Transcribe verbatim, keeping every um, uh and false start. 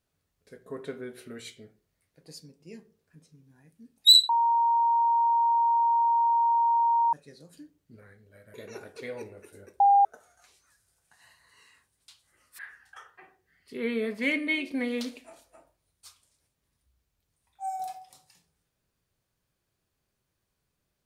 Der Kutte will flüchten. Was ist mit dir? Kannst du nicht mehr halten? Hat ihr gesoffen? Nein, leider keine Erklärung dafür. Wir sehen dich nicht.